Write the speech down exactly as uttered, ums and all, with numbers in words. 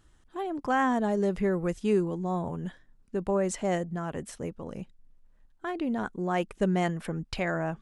I am glad I live here with you alone. The boy's head nodded sleepily. I do not like the men from Terra.